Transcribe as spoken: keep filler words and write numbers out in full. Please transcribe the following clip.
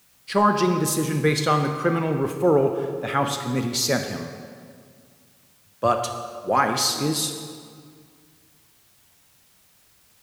charging decision based on the criminal referral the House committee sent him. But Weiss is